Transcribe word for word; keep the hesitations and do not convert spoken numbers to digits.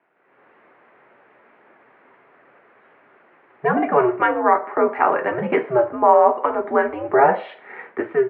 Now I'm going to go in with my Lorac Pro palette. I'm going to get some of the mauve on a blending brush. This is